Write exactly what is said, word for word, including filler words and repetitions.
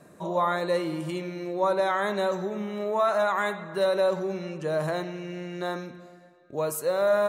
عليهم ولعنهم وأعد لهم جهنم وساءت